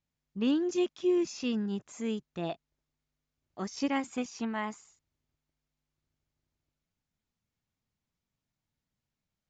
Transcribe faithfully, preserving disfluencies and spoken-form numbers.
臨時休診についてお知らせします。